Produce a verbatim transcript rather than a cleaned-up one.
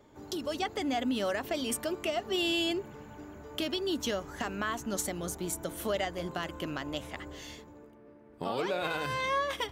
Y voy a tener mi hora feliz con Kevin. Kevin y yo jamás nos hemos visto fuera del bar que maneja. ¡Hola! ¡Hola!